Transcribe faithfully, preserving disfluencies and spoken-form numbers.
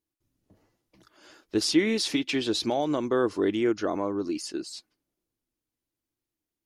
The series features a small number of radio drama releases.